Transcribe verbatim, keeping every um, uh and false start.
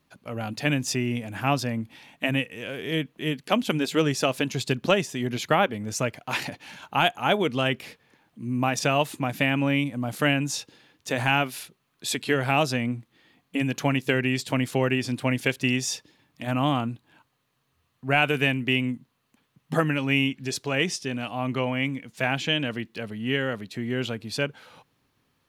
around tenancy and housing. And it, it, it comes from this really self-interested place that you're describing. This like, I, I, I would like myself, my family, and my friends to have secure housing in the twenty thirties, twenty forties, and twenty fifties and on, rather than being permanently displaced in an ongoing fashion every every year, every two years, like you said.